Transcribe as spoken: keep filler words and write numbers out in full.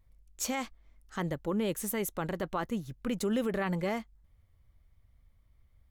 ச்சே, அந்த பொண்ணு எக்சர்சைஸ் பண்றத பார்த்து இப்படி ஜொள்ளு விடுறானுங்க.